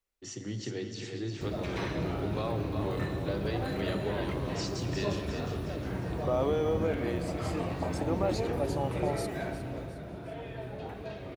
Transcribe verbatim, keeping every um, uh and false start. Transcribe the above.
Et c'est lui qui va être diffusé, tu vois, dans le combat où euh, la veille, il va y avoir un City P S G. Bah ouais, ouais, ouais, mais c'est dommage qu'il y ait pas ça en France.